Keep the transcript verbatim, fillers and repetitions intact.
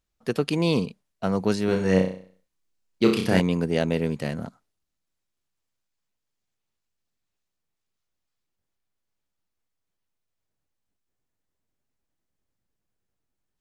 って時に、あの、ご自分で良きタイミングで辞めるみたいな。